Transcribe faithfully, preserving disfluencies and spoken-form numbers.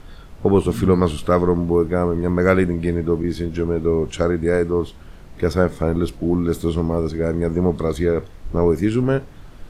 Όπως ο φίλος μας ο Σταύρο που έκαμε μια μεγάλη την κινητοποίηση και με το Charity Idols, πιάσαμε φανέλες που όλες τις ομάδες έκαναν μια δημοπρασία να βοηθήσουμε.